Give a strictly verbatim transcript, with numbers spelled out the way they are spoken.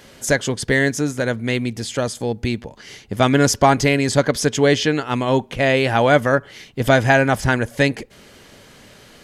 sexual experiences that have made me distrustful of people. If I'm in a spontaneous hookup situation, I'm okay. However, if I've had enough time to think